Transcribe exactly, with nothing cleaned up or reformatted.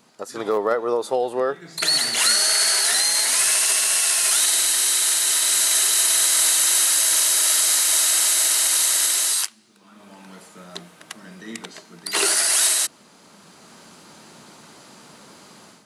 That's going to go right where those holes were.